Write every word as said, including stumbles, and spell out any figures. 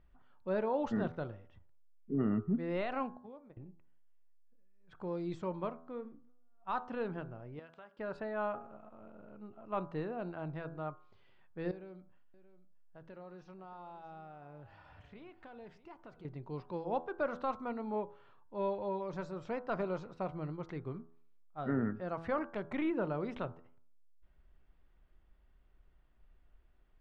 og eru ósnertanlegir. Mm-hmm. Við erum komin sko í svo mörgum atriðum hérna, ég ætla ekki að segja landið en, en hérna við erum, við erum þetta er orðið svona hrikaleg stéttaskipting og sko opinberum starfsmönnum og, og, og, og sveitafélagsstarfsmönnum og slíkum að mm. er að fjölga gríðarlega á Íslandi.